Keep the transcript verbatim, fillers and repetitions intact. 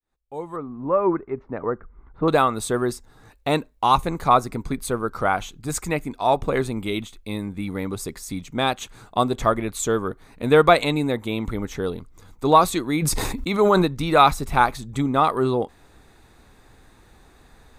overload its network, slow down the servers, and often cause a complete server crash, disconnecting all players engaged in the Rainbow Six Siege match on the targeted server, and thereby ending their game prematurely. The lawsuit reads, even when the DDoS attacks do not result